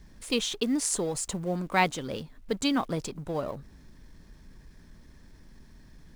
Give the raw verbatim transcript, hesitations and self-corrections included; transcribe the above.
Fish in the sauce to warm gradually, but do not let it boil.